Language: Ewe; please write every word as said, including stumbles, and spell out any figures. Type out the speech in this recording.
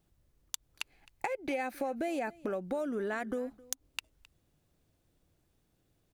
Eɖe afɔ be yeakplɔ bɔlu la ɖo.